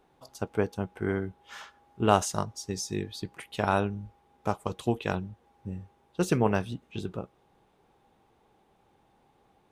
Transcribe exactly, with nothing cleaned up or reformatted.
ça peut être un peu lassant. C'est, c'est, c'est plus calme, parfois trop calme. Mais ça, c'est mon avis, je sais pas.